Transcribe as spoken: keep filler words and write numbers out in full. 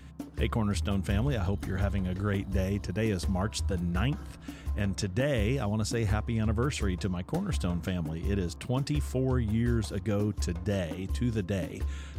Hey, Cornerstone family, I hope you're having a great day. Today is March the ninth, and today I want to say happy anniversary to my Cornerstone family. It is twenty-four years ago today, to the day,